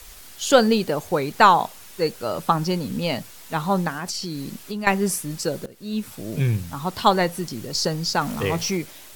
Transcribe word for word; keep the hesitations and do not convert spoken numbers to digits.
顺利的回到这个房间里面，然后拿起应该是死者的衣服、嗯、然后套在自己的身上，然后去